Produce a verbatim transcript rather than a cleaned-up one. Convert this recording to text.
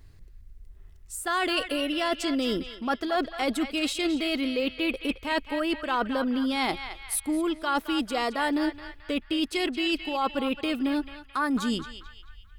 साढ़े एरिया च नेईं मतलब एजूकेशन दे रिलेटिड इत्थै कोई प्राब्लम निं ऐ स्कूल काफी जैदा न ते टीचर बी कोआपरेटिव न हां जी